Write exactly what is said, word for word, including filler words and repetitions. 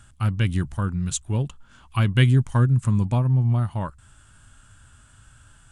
I beg your pardon, Miss Gwilt. I beg your pardon from the bottom of my heart.